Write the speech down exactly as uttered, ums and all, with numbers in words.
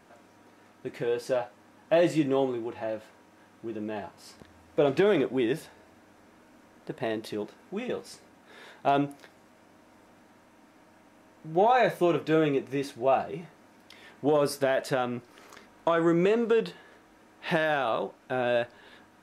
the cursor as you normally would have with a mouse. But I'm doing it with the pan tilt wheels. Um, why I thought of doing it this way was that um, I remembered how uh,